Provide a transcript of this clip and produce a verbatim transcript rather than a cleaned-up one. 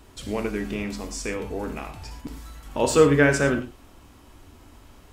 one of their games on sale or not. Also, if you guys haven't